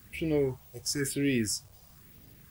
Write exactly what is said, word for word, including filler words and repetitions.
optional accessories.